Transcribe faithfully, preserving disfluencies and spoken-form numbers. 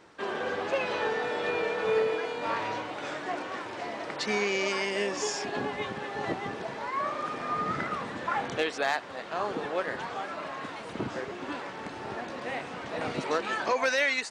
Cheers. There's that. Oh, the water. It's working. Over there, you